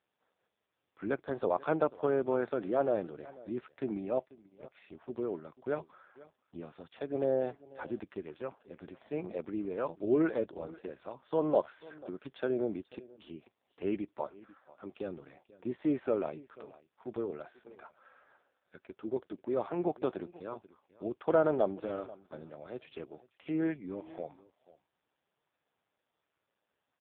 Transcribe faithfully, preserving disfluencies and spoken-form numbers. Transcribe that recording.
블랙팬서 와칸다 포에버에서 리아나의 노래 리프트 미 업 역시 후보에 올랐고요. 이어서 최근에 자주 듣게 되죠. Everything, Everywhere, All at Once에서 소넉스 그리고 피처링은 미티키, 데이빗 번 함께한 노래 This is a Life도 후보에 올랐습니다. 이렇게 두 곡 듣고요. 한 곡 더 들을게요. 오토라는 남자라는 영화의 주제곡 Till You're Home.